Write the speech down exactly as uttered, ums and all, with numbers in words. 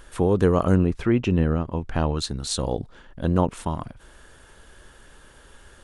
For there are only three genera of powers in the soul, and not five.